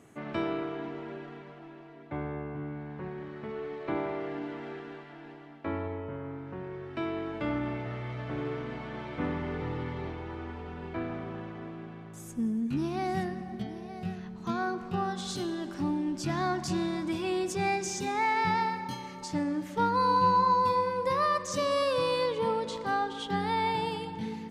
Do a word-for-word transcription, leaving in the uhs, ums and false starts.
思念划破时空交织的界限，尘封的记忆如潮水